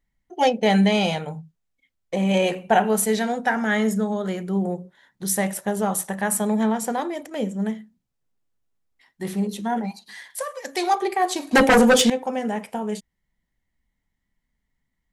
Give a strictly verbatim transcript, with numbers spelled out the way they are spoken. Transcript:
Tô entendendo. É, para você já não tá mais no rolê do, do sexo casual, você tá caçando um relacionamento mesmo, né? Definitivamente. Sabe, tem um aplicativo que depois eu vou te recomendar que talvez